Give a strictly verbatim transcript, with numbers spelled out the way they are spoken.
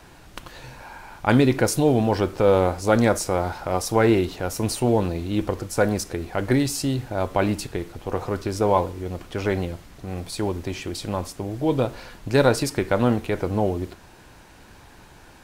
Америка снова может заняться своей санкционной и протекционистской агрессией, политикой, которая характеризовала ее на протяжении всего две тысячи восемнадцатого года. Для российской экономики это новый вид.